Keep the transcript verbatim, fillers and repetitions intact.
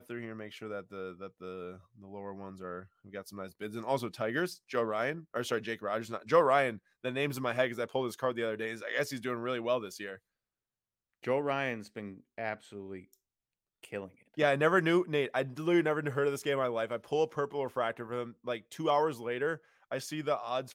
through here and make sure that the that the the lower ones are. We got some nice bids, and also Tigers. Joe Ryan, or sorry, Jake Rogers, not Joe Ryan. The name's in my head because I pulled his card the other day. I guess he's doing really well this year. Joe Ryan's been absolutely killing it. Yeah, I never knew, Nate. I literally never heard of this game in my life. I pull a purple refractor for him. Like two hours later, I see the odds